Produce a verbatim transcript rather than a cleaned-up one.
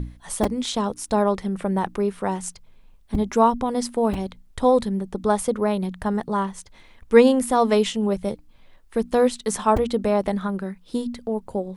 A sudden shout startled him from that brief rest, and a drop on his forehead told him that the blessed rain had come at last, bringing salvation with it, for thirst is harder to bear than hunger, heat, or cold.